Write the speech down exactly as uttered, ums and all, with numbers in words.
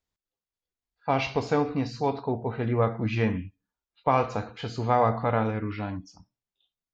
Twarz posępnie słodką pochyliła ku ziemi, w palcach przesuwała korale różańca.